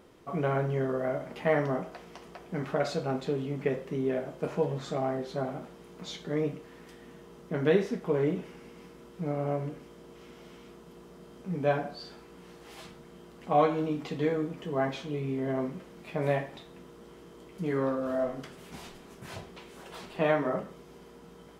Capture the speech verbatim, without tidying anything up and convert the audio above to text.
On your uh, camera and press it until you get the uh, the full size uh, screen, and basically um, that's all you need to do to actually um, connect your uh, camera